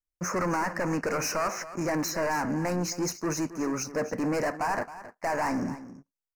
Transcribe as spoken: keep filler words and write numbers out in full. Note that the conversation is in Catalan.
informar que Microsoft llançarà menys dispositius de primera part cada any.